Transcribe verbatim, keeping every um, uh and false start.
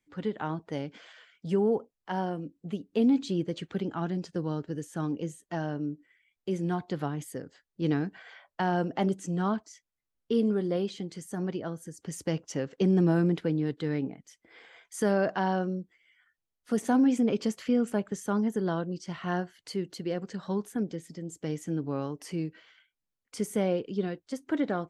put it out there. Your um, the energy that you're putting out into the world with a song is um, is not divisive, you know, um, and it's not in relation to somebody else's perspective in the moment when you're doing it. So um, for some reason, it just feels like the song has allowed me to have to to be able to hold some dissident space in the world, to to say, you know, just put it out